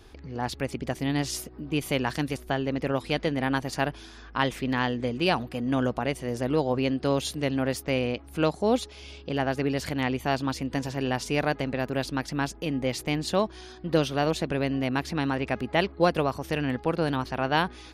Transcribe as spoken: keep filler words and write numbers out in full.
Las precipitaciones, dice la Agencia Estatal de Meteorología, tenderán a cesar al final del día, aunque no lo parece, desde luego. Vientos del noreste flojos, heladas débiles generalizadas más intensas en la sierra, temperaturas máximas en descenso. Dos grados se prevén de máxima en Madrid capital, cuatro bajo cero en el puerto de Navacerrada,